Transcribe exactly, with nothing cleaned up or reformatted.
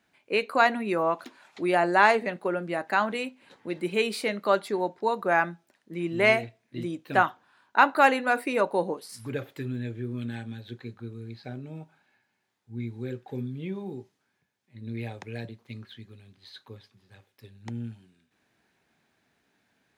A Q I, New York. We are live in Columbia County with the Haitian Cultural Program, Lile Litan. I'm Colleen Murphy, your co-host. Good afternoon, everyone. I'm Azuke Gregory Sano. We welcome you, and we have a lot of things we're going to discuss this afternoon.